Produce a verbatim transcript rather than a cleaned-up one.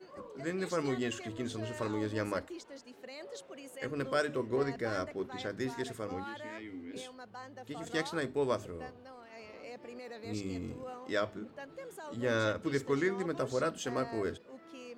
Δεν είναι εφαρμογές που ξεκίνησαν ως εφαρμογές για Mac. Έχουν πάρει τον κώδικα από τις αντίστοιχες εφαρμογές για iOS και έχει φτιάξει ένα υπόβαθρο η, η Apple για, που διευκολύνει τη μεταφορά του σε macOS.